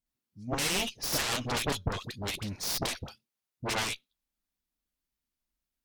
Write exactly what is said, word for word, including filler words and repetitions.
may sound like a book that we can skip, right?